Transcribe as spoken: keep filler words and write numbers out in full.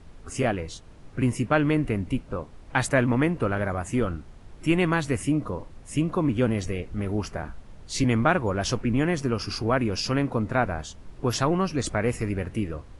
sociales, principalmente en TikTok. Hasta el momento la grabación tiene más de cinco millones de me gusta. Sin embargo, las opiniones de los usuarios son encontradas, pues a unos les parece divertido,